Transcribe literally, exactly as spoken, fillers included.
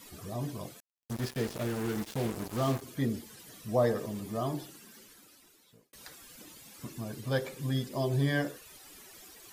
the ground. Well, in this case I already soldered the ground pin wire on the ground. So put my black lead on here,